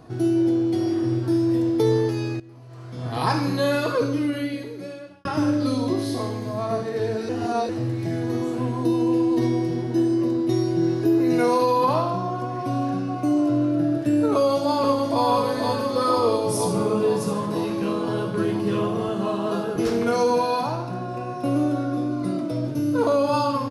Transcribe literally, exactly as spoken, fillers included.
I never dreamed that I'd lose somebody like you. No, no one fall in love. This world is only gonna break your heart. No.